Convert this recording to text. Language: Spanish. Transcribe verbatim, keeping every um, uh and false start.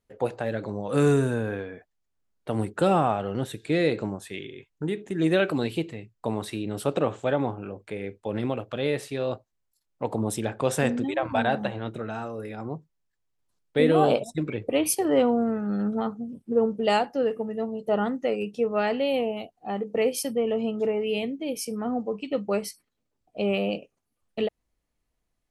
respuesta era como, "Eh, está muy caro, no sé qué", como si, li- literal como dijiste, como si nosotros fuéramos los que ponemos los precios, o como si las cosas estuvieran baratas No, en otro lado, digamos. no, Pero el siempre, precio de un, de un plato de comida en un restaurante equivale al precio de los ingredientes y más un poquito, pues. eh,